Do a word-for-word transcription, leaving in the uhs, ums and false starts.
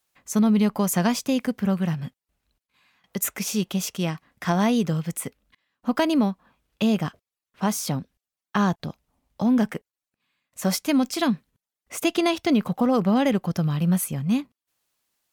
その魅力を探していくプログラム。美しい景色や可愛い動物、他にも映画、ファッション、アート、音楽、そしてもちろん素敵な人に心を奪われることもありますよね。